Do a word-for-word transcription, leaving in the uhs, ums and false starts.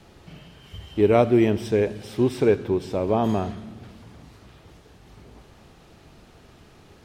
i radujem se susretu sa vama